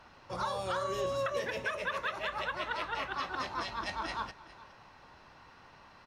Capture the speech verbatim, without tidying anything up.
Oh, oh, oh.